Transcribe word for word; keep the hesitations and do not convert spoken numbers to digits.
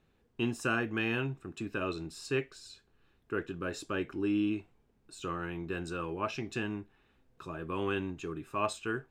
Inside Man from two thousand six, directed by Spike Lee, starring Denzel Washington, Clive Owen, Jodie Foster.